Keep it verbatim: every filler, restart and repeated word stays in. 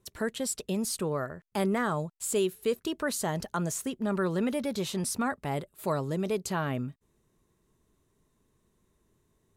It's purchased in-store. And now, save fifty percent on the Sleep Number Limited Edition Smart Bed for a limited time.